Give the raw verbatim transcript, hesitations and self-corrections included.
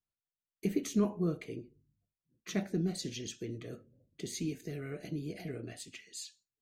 If it's not working, check the Messages window to see if there are any error messages.